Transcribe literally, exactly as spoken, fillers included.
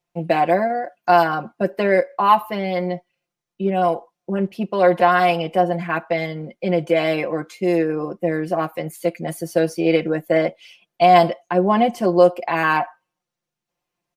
better. Um, but they're often, you know, when people are dying, it doesn't happen in a day or two. There's often sickness associated with it. And I wanted to look at